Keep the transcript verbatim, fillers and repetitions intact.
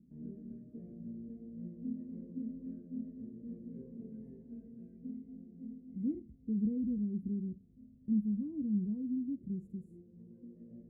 Dirk de Wrede Roofridder, een verhaal rond duizend voor Christus.